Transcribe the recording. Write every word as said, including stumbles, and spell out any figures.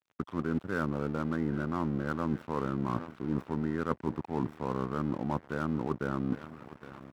så kunde en tränare lämna in en anmälan för en match och informera protokollföraren om att den och den